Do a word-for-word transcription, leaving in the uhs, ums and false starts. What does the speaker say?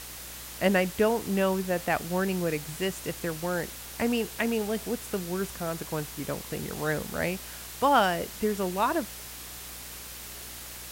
And I don't know that that warning would exist if there weren't. I mean, I mean, like, what's the worst consequence if you don't clean your room, right? But there's a lot of